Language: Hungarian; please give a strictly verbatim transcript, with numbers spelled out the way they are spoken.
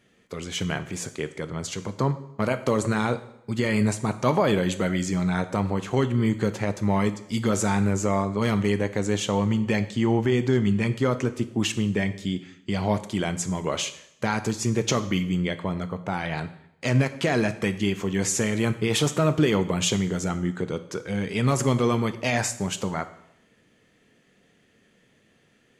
Raptors és a Memphis a két kedvenc csapatom. A Raptorsnál ugye én ezt már tavalyra is bevizionáltam, hogy hogy működhet majd igazán ez az olyan védekezés, ahol mindenki jó védő, mindenki atletikus, mindenki ilyen hat-kilenc magas. Tehát, hogy szinte csak big wingek vannak a pályán. Ennek kellett egy év, hogy összeérjen, és aztán a playoffban sem igazán működött. Én azt gondolom, hogy ezt most tovább